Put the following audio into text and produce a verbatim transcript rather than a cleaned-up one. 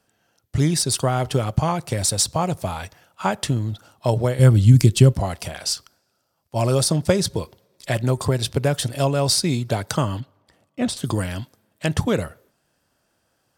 Please subscribe to our podcast at Spotify, iTunes, or wherever you get your podcasts. Follow us on Facebook at No Credits Production L L C dot com, Instagram, and Twitter.